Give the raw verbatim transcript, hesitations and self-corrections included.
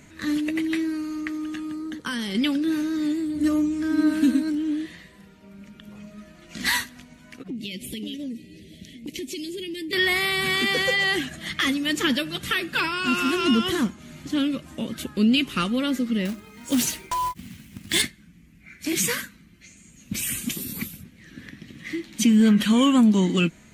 안녕. 아, 안녕은. 안녕은. 예승이. 같이 있는 사람 만들래? 아니면 자전거 탈까? 아, 자전거 못 타. 자전거, 어, 저, 언니 바보라서 그래요. 어, 됐어? 지금 겨울왕국을